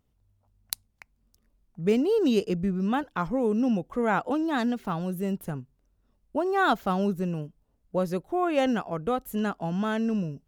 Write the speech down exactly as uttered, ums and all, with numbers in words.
Benin yɛ abibiman ahorow no mu kor a onyaa ne fahodzi ntsɛm. Wonyaa fahodzi no, wɔdze koroyɛ na ɔdɔ tsenaa ɔman no mu